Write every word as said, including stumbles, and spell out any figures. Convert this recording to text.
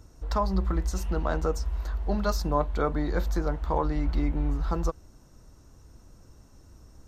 tausende Polizisten im Einsatz, um das Nordderby F C Sankt Pauli gegen Hansa